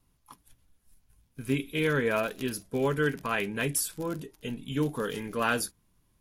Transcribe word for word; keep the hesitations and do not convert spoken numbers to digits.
The area is bordered by Knightswood and Yoker in Glasgow.